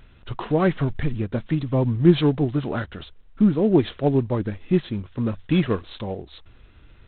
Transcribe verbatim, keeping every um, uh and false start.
to cry for pity at the feet of our miserable little actress, who is always followed by the hissing from the theatre stalls.